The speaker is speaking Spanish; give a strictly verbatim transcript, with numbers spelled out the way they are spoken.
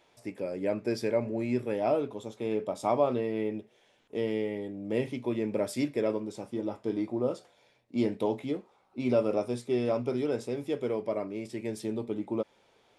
Y antes era muy real, cosas que pasaban en, en México y en Brasil, que era donde se hacían las películas, y en Tokio. Y la verdad es que han perdido la esencia, pero para mí siguen siendo películas